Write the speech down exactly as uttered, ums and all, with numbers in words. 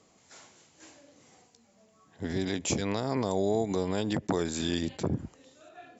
величина налога на депозит